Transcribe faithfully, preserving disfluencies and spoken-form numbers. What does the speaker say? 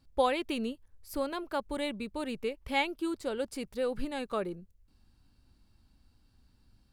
পরে তিনি সোনম কাপুরের বিপরীতে 'থ্যাঙ্ক ইউ' চলচ্চিত্রে অভিনয় করেন।